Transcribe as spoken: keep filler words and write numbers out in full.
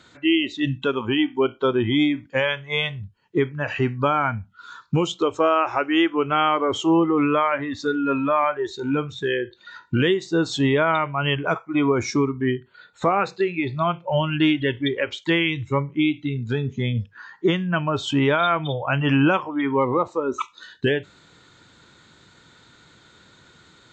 hadith in Targhib wa Tarhib and in Ibn Hibban. Mustafa Habibuna Rasulullah sallallahu alayhi wasallam said, Laysa siyam anil akli wa shurbi. Fasting is not only that we abstain from eating, drinking. Innama siyamu anil laghwi wa rafath. That